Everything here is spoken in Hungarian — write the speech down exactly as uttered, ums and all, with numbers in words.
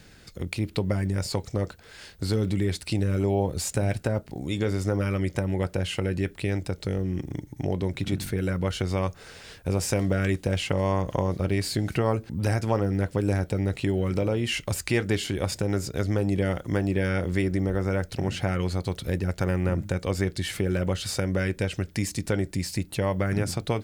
kriptobányászoknak zöldülést kínáló startup. Igaz, ez nem állami támogatással egyébként, tehát olyan módon kicsit féllábas ez a, ez a szembeállítás a, a, a részünkről, de hát van ennek, vagy lehet ennek jó oldala is. Az kérdés, hogy aztán ez, ez mennyire, mennyire védi meg az elektromos hálózatot, egyáltalán nem. Tehát azért is féllábas a szembeállítás, mert tisztítani tisztítja a bányászatot,